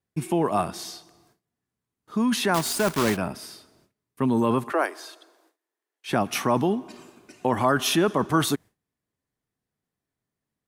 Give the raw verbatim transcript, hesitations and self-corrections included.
for us. Who shall separate us from the love of Christ? Shall trouble or hardship or persecution